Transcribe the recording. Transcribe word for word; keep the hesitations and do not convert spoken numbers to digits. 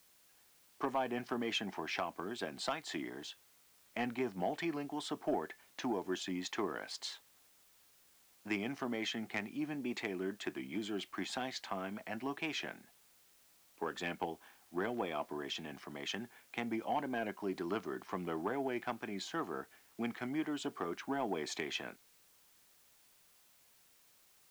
provide information for shoppers and sightseers, and give multilingual support to overseas tourists. The information can even be tailored to the user's precise time and location. For example, railway operation information can be automatically delivered from the railway company's server when commuters approach railway station.